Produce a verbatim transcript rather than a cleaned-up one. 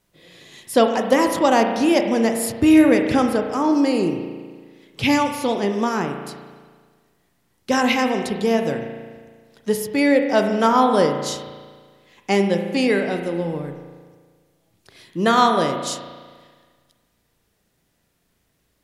So that's what I get when that Spirit comes up on me. Counsel and might. Got to have them together. The Spirit of knowledge and the fear of the Lord. Knowledge.